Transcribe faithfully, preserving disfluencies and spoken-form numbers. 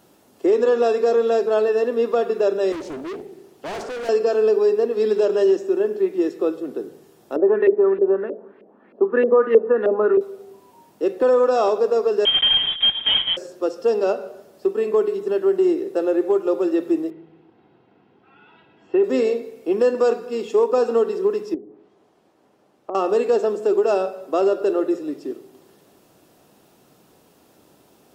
కేంద్రంలో అధికారంలోకి రాలేదని మీ పార్టీ ధర్నా చేసింది, రాష్ట్రంలో అధికారంలోకి పోయిందని వీళ్ళు ధర్నా చేస్తున్నారని ట్రీట్ చేసుకోవాల్సి ఉంటుంది. అందుకంటే ఎక్కువ ఉంటుందన్న సుప్రీంకోర్టు చెప్తే నమ్మరు. ఎక్కడ కూడా అవకతవకలు స్పష్టంగా సుప్రీంకోర్టుకి ఇచ్చినటువంటి తన రిపోర్ట్ లోపల చెప్పింది. సెబీ హిండెన్బర్గ్ కి షోకాజ్ నోటీస్ కూడా ఇచ్చింది. ఆ అమెరికా సంస్థ కూడా బాజాప్తా నోటీసులు ఇచ్చారు.